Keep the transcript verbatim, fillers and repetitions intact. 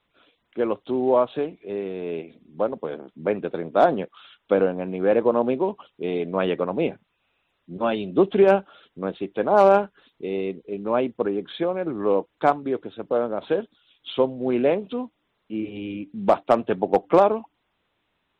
que los tuvo hace, eh, bueno, pues veinte, treinta años, pero en el nivel económico eh, no hay economía, no hay industria, no existe nada, eh, no hay proyecciones, los cambios que se puedan hacer son muy lentos y bastante poco claros,